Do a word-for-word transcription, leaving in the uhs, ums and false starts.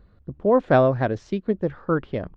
The poor fellow had a secret that hurt him.